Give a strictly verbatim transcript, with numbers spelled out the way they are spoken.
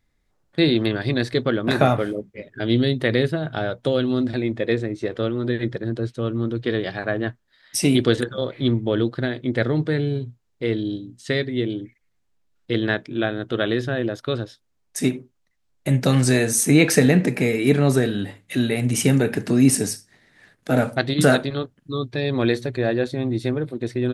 Sí, me imagino, es que por lo mismo, por Ajá. lo que a mí me interesa, a todo el mundo le interesa, y si a todo el mundo le interesa, entonces todo el mundo quiere viajar allá. Y Sí, pues eso involucra, interrumpe el, el ser y el, el nat- la naturaleza de las cosas. sí. Entonces, sí, excelente que irnos del, el- en diciembre que tú dices. Para, ¿A o ti, a ti sea, no, no te molesta que haya sido en diciembre? Porque es que yo